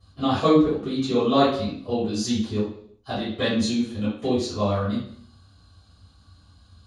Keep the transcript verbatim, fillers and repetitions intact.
and I hope it will be to your liking, old Ezekiel, added Ben Zoof in a voice of irony.